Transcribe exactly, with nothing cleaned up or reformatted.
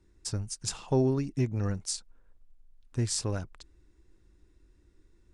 Is holy ignorance. They slept.